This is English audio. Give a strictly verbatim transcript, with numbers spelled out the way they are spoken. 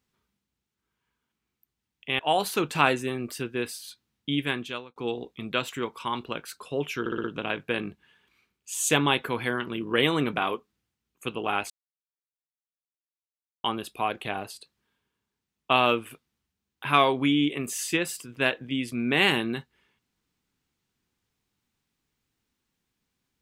And also ties into this evangelical industrial complex culture that I've been semi-coherently railing about for the last on this podcast, of how we insist that these men